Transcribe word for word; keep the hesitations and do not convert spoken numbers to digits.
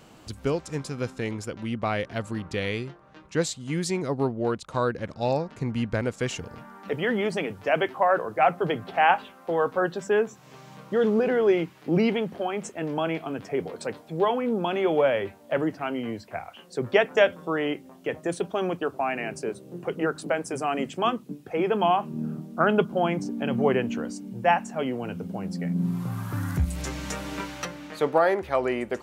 It's built into the things that we buy every day. Just using a rewards card at all can be beneficial. If you're using a debit card or, God forbid, cash for purchases, you're literally leaving points and money on the table. It's like throwing money away every time you use cash. So get debt-free, get disciplined with your finances, put your expenses on each month, pay them off, earn the points, and avoid interest. That's how you win at the points game. So Brian Kelly, the